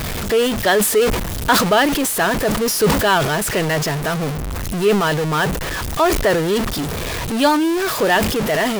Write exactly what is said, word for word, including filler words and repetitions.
کئی کل سے اخبار کے ساتھ اپنے صبح کا آغاز کرنا چاہتا ہوں۔ یہ معلومات اور ترغیب کی یومیہ خوراک کی طرح ہے۔